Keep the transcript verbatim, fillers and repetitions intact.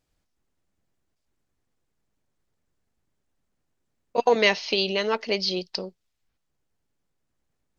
Ô, minha filha, não acredito.